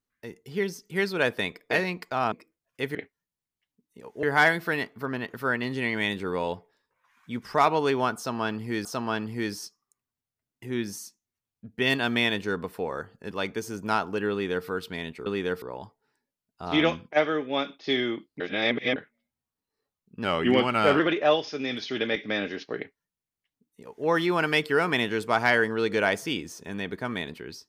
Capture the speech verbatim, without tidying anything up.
Uh, Here's here's what I think. I think um, if you're you're hiring for an for an for an engineering manager role, you probably want someone who's someone who's who's been a manager before. It, like this is not literally their first manager, really their role. So you don't Um, ever want to. You're an manager. no, You you want want to, everybody else in the industry to make the managers for you. or you want to make your own managers by hiring really good I Cs, and they become managers.